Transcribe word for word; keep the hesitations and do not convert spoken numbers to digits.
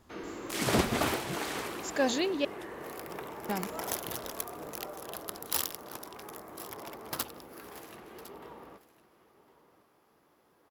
Скажи, я там.